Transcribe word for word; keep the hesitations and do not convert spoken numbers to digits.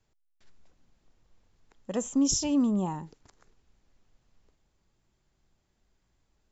рассмеши меня